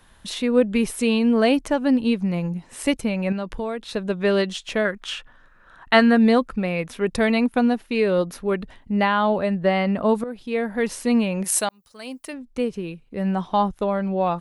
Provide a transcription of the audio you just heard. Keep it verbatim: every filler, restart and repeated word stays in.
She would be seen late of an evening, sitting in the porch of the village church, and the milkmaids returning from the fields would now and then overhear her singing some plaintive ditty in the hawthorn walk.